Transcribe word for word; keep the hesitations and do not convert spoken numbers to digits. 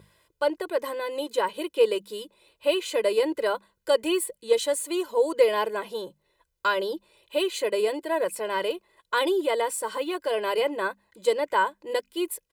पंतप्रधानांनी जाहीर केले की हे षडयंत्र कधीच यशस्वी होऊ देणार नाही आणि हे षडयंत्र रचणारे आणि याला सहाय्य करणाऱ्यांना जनता नक्कीच